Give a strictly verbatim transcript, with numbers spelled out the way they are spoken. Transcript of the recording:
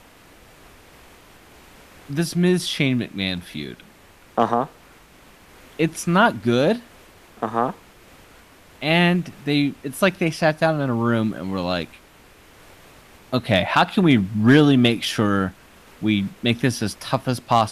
this Miz Shane McMahon feud. Uh-huh. It's not good. Uh-huh. And they it's like they sat down in a room and were like, okay, how can we really make sure we make this as tough as possible